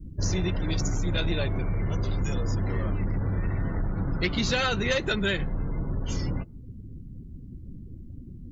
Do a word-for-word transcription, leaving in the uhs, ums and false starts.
Decidi aqui neste seguir à direita. A torcida, se acabar. É aqui já à direita, André.